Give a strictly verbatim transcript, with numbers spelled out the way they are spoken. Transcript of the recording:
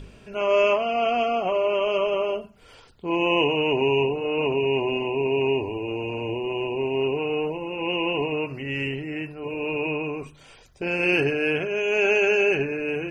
Dominus te